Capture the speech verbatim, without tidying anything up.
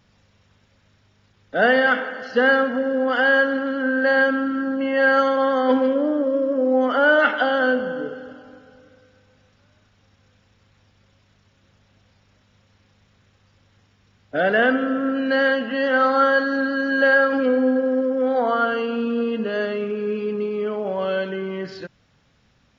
أَيَحْسَبُ أَن لَّمْ يَرَهُ أَحَدٌ أَلَمْ نَجْعَل لَّهُ عَيْنَيْنِ